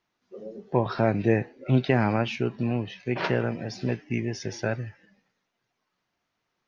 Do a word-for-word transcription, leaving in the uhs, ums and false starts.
با خنده: این که همش شد موش، فکر کردم اسمت دیو سه سره!